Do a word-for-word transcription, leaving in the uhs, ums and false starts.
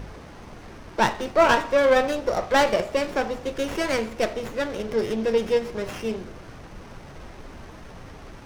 But people are still running to apply that same sophistication and skepticism into intelligence machines.